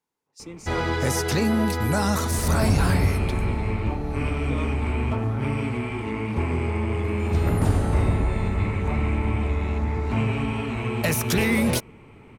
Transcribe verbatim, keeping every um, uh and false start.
Es klingt nach Freiheit. Es klingt